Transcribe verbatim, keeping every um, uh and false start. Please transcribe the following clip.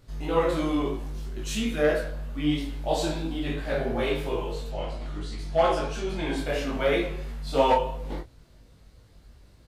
In order to achieve that, we also need to have a way for those points, because these points are chosen in a special way. So